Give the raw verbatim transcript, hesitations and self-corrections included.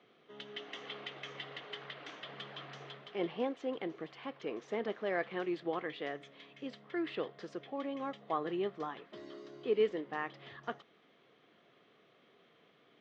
Enhancing and protecting Santa Clara County's watersheds is crucial to supporting our quality of life. It is, in fact, a